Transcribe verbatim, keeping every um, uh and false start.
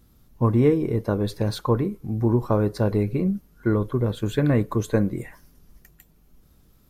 Horiei eta beste askori burujabetzarekin lotura zuzena ikusten die.